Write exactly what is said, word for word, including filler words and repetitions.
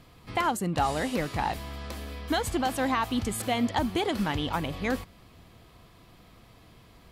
one thousand dollar haircut. Most of us are happy to spend a bit of money on a haircut.